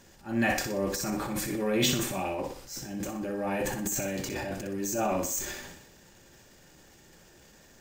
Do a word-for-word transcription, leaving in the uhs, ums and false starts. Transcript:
a network, some configuration files, and on the right hand side you have the results.